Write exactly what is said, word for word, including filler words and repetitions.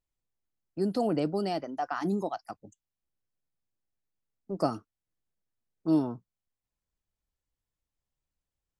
윤통을 내보내야 된다가 아닌 것 같다고. 그러니까, 어,